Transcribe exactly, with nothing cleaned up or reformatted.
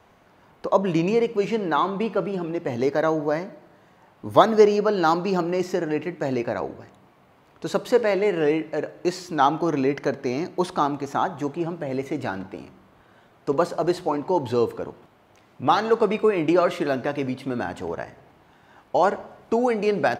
तो अब linear equation नाम भी कभी हमने पहले करा हुआ है, वन वेरिएबल नाम भी हमने इससे रिलेटेड पहले करा हुआ है। तो सबसे पहले इस नाम को रिलेट करते हैं उस काम के साथ जो कि हम पहले से जानते हैं। तो बस अब इस पॉइंट को ऑब्जर्व करो। मान लो कभी कोई इंडिया और श्रीलंका के बीच में मैच हो रहा है और टू इंडियन